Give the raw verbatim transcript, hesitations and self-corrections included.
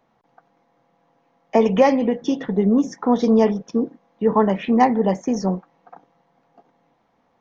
Elle gagne le titre de Miss Congeniality durant la finale de la saison.